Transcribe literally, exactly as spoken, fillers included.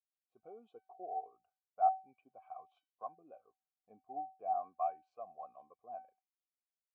Suppose a cord fastened to the house from below and pulled down by someone on the planet.